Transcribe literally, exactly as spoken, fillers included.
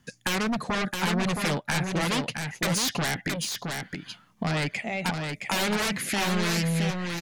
out on the court, I want to feel athletic and scrappy, scrappy. Like, okay. like I like feeling